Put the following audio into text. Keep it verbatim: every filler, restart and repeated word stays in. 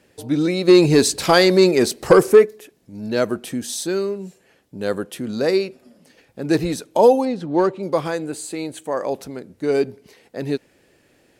Believing his timing is perfect, never too soon, never too late, and that he's always working behind the scenes for our ultimate good. And his